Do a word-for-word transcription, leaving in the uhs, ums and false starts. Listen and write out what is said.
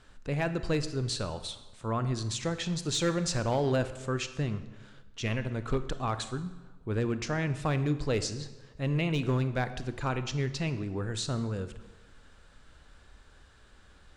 They had the place to themselves, for on his instructions the servants had all left first thing, Janet and the cook to Oxford, where they would try and find new places, and Nanny going back to the cottage near Tangley where her son lived.